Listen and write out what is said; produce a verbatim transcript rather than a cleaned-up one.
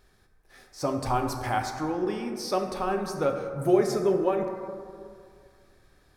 Sometimes pastoral leads, sometimes the voice of the one